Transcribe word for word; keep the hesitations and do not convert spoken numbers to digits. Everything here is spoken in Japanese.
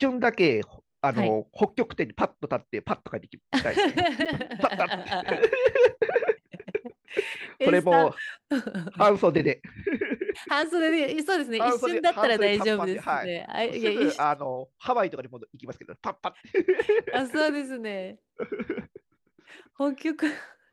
瞬だけ、あの、はい、北極点にパッと立って、パッと帰ってきたいですね。パッと立って。これも半袖で。半袖で、そうですね。一瞬だったら大丈夫ですね。はい、いやすぐあのハワイとかにも行きますけど、パッパッ。あ、そうですね。北極。